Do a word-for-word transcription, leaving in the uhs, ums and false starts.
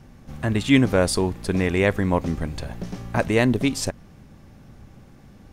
and is universal to nearly every modern printer. At the end of each section,